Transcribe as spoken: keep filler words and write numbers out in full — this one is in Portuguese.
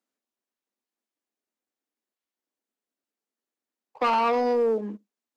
Qual